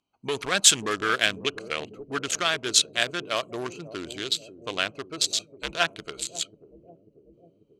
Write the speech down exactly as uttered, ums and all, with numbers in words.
Both Ratzenberger and Blichfeldt were described as avid outdoors enthusiasts, philanthropists, and activists.